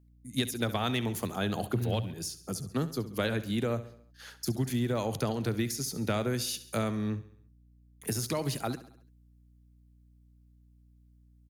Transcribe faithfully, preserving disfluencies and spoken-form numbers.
jetzt in der Wahrnehmung von allen auch geworden ist. Also, ne, so, weil halt jeder, so gut wie jeder auch da unterwegs ist und dadurch ähm, ist es, glaube ich, alle